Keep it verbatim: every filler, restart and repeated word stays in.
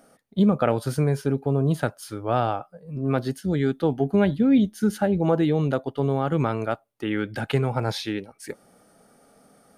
今からおすすめするこのにさつは、まあ、実を言うと僕が唯一最後まで読んだことのある漫画っていうだけの話なんですよ。